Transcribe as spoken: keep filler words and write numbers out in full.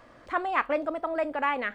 ถ้าไม่อยากเล่นก็ไม่ต้องเล่นก็ได้นะ